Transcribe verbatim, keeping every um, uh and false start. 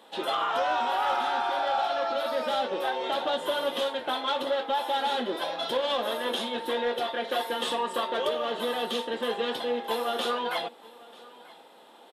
Tá passando fome, tá magro é pra caralho. Porra, neguinho, se liga, presta atenção. Só cabelo azul, azul, três exércitos e boladão.